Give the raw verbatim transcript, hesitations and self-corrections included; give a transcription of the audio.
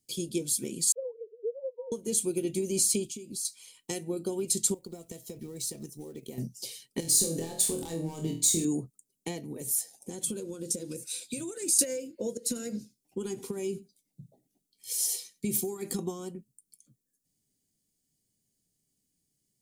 he gives me. So all of this, we're going to do these teachings, and we're going to talk about that February seventh word again. And so that's what I wanted to end with. That's what I wanted to end with. You know what I say all the time when I pray before I come on?